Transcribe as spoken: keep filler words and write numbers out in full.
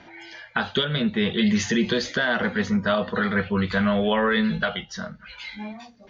Actualmente el distrito está representado por el Republicano Warren Davidson.